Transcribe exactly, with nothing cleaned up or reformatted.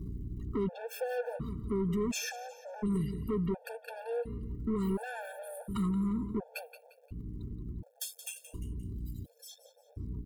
Òjò fẹ́rẹ̀, òjò ṣú ilẹ̀, odò kékeré wà láàárín àwọn òkè.